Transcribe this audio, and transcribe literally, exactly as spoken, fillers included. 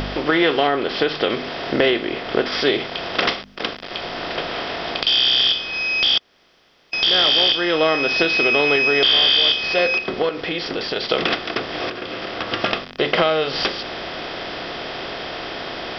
re-alarm the system. Maybe. Let's see. No, it won't re-alarm the system. It only re-alarm one set, one piece of the system. Because